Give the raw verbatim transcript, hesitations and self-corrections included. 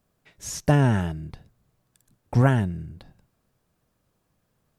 stand, grand.